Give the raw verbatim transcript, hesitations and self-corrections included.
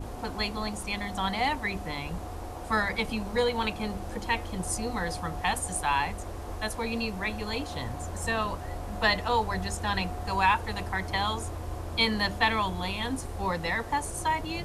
put labeling standards on everything. For if you really want to con protect consumers from pesticides, that's where you need regulations. So, but oh, we're just gonna go after the cartels in the federal lands for their pesticide use?